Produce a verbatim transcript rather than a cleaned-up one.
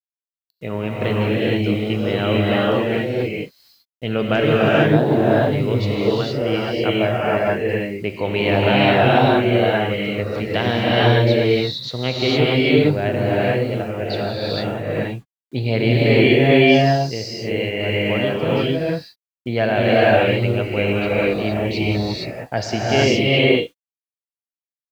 en un emprendimiento y me he dado cuenta que en los barrios hay negocios todo el día, aparte de comida rápida, de fritadas, son aquellos lugares que las personas pueden ingerir bebidas alcohólicas y a la vez tengan juegos y música. Así que